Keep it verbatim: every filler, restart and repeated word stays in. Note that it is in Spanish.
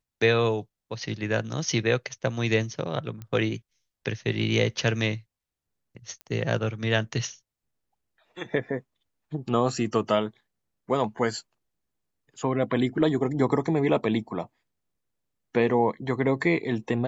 veo posibilidad, ¿no? Si veo que está muy denso, a lo mejor y preferiría echarme este a dormir antes. No, sí, total. Bueno, pues sobre la película, yo creo, yo creo que me vi la película, pero yo creo que el tema